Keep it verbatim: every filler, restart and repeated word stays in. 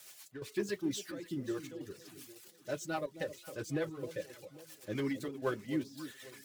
You're physically striking your children. That's not okay. That's never okay. And then when you throw the word abuse,